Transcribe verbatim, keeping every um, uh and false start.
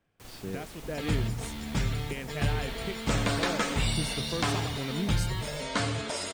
Shit. That's what that is. And had I picked up the ball, this is the first time I want to meet